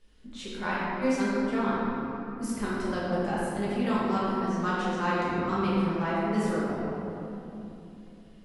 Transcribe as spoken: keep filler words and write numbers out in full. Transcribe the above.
she cried. "Here's Uncle John, who's come to live with us, and if you don't love him as much as I do, I'll make your life miserable."